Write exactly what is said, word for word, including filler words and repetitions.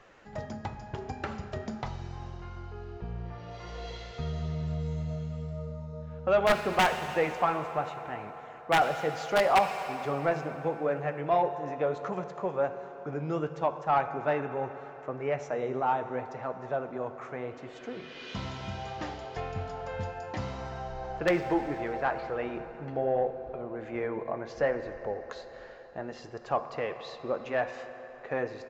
Hello, welcome back to today's final splash of paint. Right, let's head straight off and join resident bookworm Henry Malt as he goes cover to cover with another top title available from the S I A library to help develop your creative streak. Today's book review is actually more of a review on a series of books, and this is the top tips. We've got Jeff Kers's